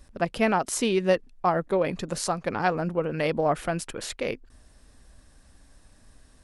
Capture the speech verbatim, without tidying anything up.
but I cannot see that our going to the sunken island would enable our friends to escape.